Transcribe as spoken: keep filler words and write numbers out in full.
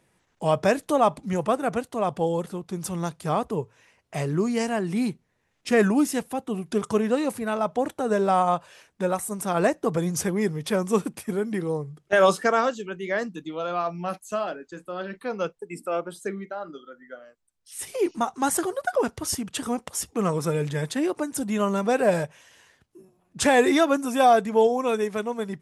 Ho aperto la... Mio padre ha aperto la porta, tutto insonnacchiato, e lui era lì. Cioè, lui si è fatto tutto il corridoio fino alla porta della, della stanza da letto per inseguirmi. Cioè, non so se ti rendi conto. Eh, lo Scarafaggio praticamente ti voleva ammazzare. Cioè, stava cercando a te, ti stava perseguitando praticamente. Sì, ma, ma secondo te com'è possibile? Cioè, com'è possibile una cosa del genere? Cioè, io penso di non avere... Cioè, io penso sia tipo uno dei fenomeni